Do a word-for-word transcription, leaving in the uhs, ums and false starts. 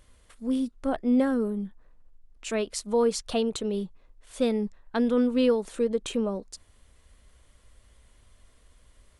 we'd but known. Drake's voice came to me, thin and unreal through the tumult.